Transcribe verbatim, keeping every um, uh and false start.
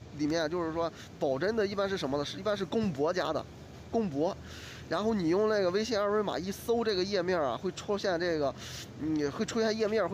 里面就是说保真的一般是什么呢？是一般是公博家的，公博。然后你用那个微信二维码一搜这个页面啊，会出现这个，嗯，会出现页面。